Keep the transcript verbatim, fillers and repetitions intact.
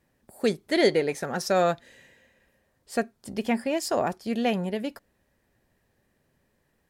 skiter i det liksom. Alltså, så att det kanske är så att ju längre vi